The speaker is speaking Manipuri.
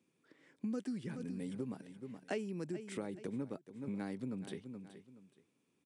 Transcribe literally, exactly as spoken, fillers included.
ꯃꯗꯨ ꯌꯥꯝꯅ ꯅꯩꯕ ꯃꯥꯜꯂꯤ꯫ ꯑꯩ ꯃꯗꯨ ꯇ꯭ꯔꯥꯏ ꯇꯧꯅꯕ ꯉꯥꯏꯕ ꯉꯝꯗ꯭ꯔꯦ꯫